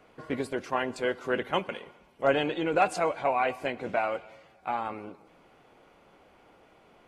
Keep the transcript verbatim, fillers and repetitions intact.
because they're trying to create a company, right? And you know, that's how, how I think about um,